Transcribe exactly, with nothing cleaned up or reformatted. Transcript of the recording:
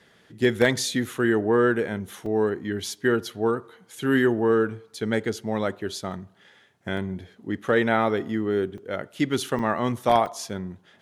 Give thanks to you for your word and for your Spirit's work through your word to make us more like your Son. And we pray now that you would uh, keep us from our own thoughts and